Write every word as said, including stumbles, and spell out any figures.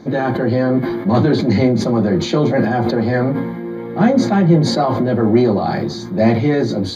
after him, mothers named some of their children after him. Einstein himself never realized that his